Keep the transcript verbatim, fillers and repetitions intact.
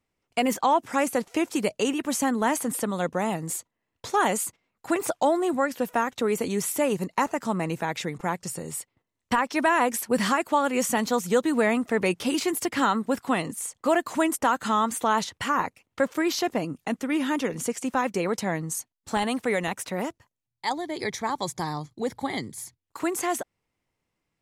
And is all priced at fifty to eighty percent less than similar brands. Plus, Quince only works with factories that use safe and ethical manufacturing practices. Pack your bags with high-quality essentials you'll be wearing for vacations to come with Quince. Go to quince.com slash pack for free shipping and three sixty-five day returns. Planning for your next trip? Elevate your travel style with Quince. Quince has